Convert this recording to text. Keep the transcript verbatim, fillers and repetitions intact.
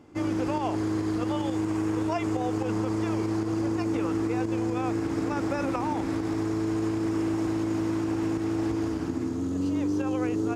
fuse at all. The little the light bulb was the fuse. It was ridiculous. We had to uh, flat bed it home. If she accelerates